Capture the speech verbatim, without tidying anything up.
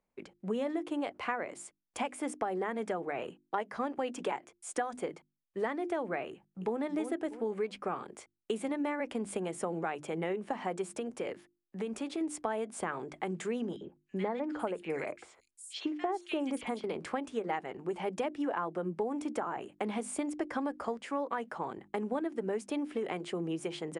We are looking at Paris, Texas by Lana Del Rey. I can't wait to get started. Lana Del Rey, born Elizabeth Woolridge Grant, is an American singer-songwriter known for her distinctive, vintage-inspired sound and dreamy, melancholic lyrics. She first gained attention in twenty eleven with her debut album Born to Die and has since become a cultural icon and one of the most influential musicians of